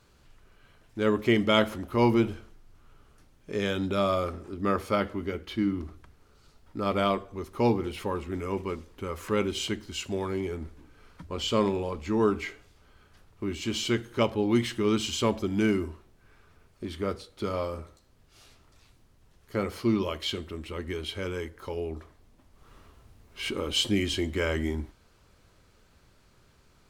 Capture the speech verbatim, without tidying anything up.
Never came back from COVID. And uh, as a matter of fact, we got two not out with COVID as far as we know, but uh, Fred is sick this morning, and my son-in-law, George, who was just sick a couple of weeks ago. This is something new. He's got uh, kind of flu-like symptoms, I guess, headache, cold, uh, sneezing, gagging.